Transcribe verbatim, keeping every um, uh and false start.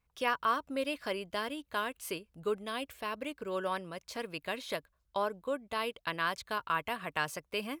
क्या आप मेरे ख़रीदारी कार्ट से good night fabric roll on मच्छर विकर्षक और गुडडाइट अनाज का आटा हटा सकते हैं?